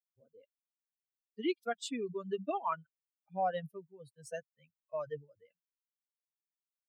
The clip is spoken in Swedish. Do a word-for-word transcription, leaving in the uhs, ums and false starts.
A D. Drygt vart tjugonde barn har en funktionsnedsättning A D H D.